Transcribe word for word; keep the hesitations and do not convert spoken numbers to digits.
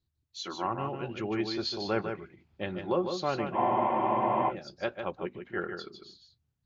Serrano enjoys his celebrity and loves signing autographs at public appearances.